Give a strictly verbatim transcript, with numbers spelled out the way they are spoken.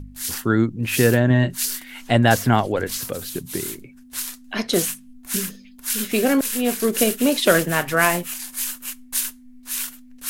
fruit and shit in it, and that's not what it's supposed to be. I just, if you're gonna make me a fruitcake, make sure it's not dry.